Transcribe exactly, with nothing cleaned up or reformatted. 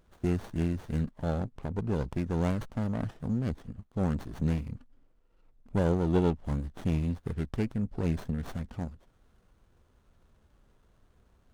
This is, in all probability, the last time I shall mention Florence's name. Dwell a little upon the change that had taken place in her psychology.